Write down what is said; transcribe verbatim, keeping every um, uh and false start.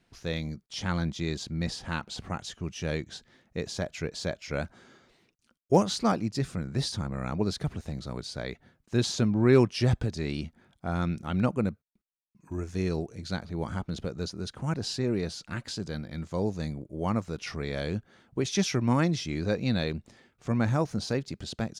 thing, challenges, mishaps, practical jokes, et cetera, et cetera. What's slightly different this time around? Well, there's a couple of things I would say. There's some real jeopardy. Um, I'm not going to reveal exactly what happens, but there's there's quite a serious accident involving one of the trio, which just reminds you that, you know, from a health and safety perspective,